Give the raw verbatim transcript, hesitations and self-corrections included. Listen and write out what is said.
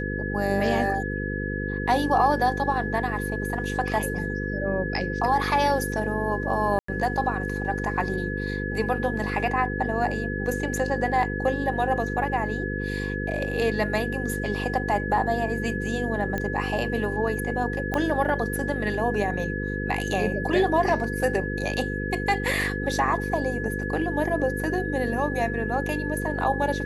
و مي ايوه اه ده طبعا، ده انا عارفاه بس انا مش فاكره الحقيقة اسمه. والسراب، ايوه اه افتكرت. الحياة والسراب، اه ده طبعا اتفرجت عليه. دي برضو من الحاجات، عارفة اللي هو ايه، بصي المسلسل ده انا كل مرة بتفرج عليه إيه لما يجي مس- الحتة بتاعت بقى مي عز الدين ولما تبقى حامل وهو يسيبها وكده، كل مرة بتصدم من اللي هو بيعمله. ما- ايه ده يعني كل بجد؟ مرة بتصدم يعني مش عارفة ليه، بس كل مرة بتصدم من اللي هو بيعمله. اللي هو كاني مثلا أول مرة